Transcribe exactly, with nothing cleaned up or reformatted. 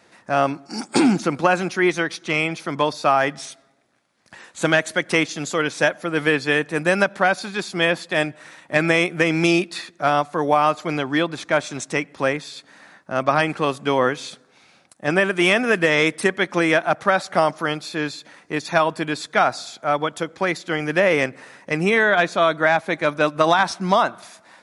Um, some pleasantries are exchanged from both sides. Some expectations sort of set for the visit. And then the press is dismissed, and, and they, they meet uh, for a while. It's when the real discussions take place uh, behind closed doors. And then at the end of the day, typically a, a press conference is, is held to discuss uh, what took place during the day. And, and here I saw a graphic of the, the last month.